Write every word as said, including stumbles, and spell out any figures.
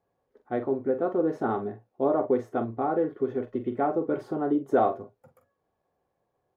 Hai completato l'esame, ora puoi stampare il tuo certificato personalizzato.